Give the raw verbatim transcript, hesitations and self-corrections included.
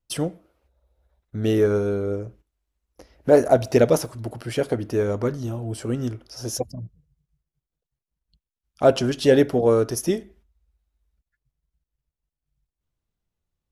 Mais euh, mais habiter là-bas, ça coûte beaucoup plus cher qu'habiter à Bali, hein, ou sur une île, ça c'est certain. Ah, tu veux juste y aller pour euh, tester?